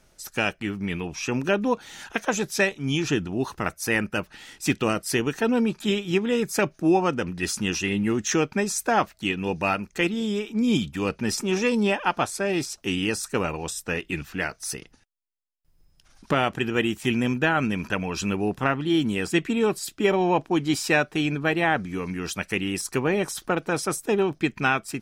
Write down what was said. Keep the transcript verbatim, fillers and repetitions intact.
как и в минувшем году, окажется ниже двух процентов. Ситуация в экономике является поводом для снижения учетной ставки, но Банк Кореи не идет на снижение, опасаясь резкого роста инфляции. По предварительным данным таможенного управления, за период с первого по десятое января объем южнокорейского экспорта составил пятнадцать